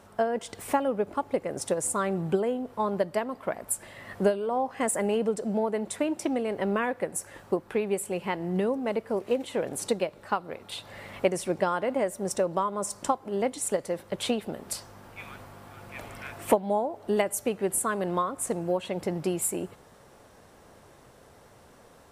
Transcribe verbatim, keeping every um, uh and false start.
urged fellow Republicans to assign blame on the Democrats. The law has enabled more than twenty million Americans who previously had no medical insurance to get coverage. It is regarded as Mister Obama's top legislative achievement. For more, let's speak with Simon Marks in Washington, D C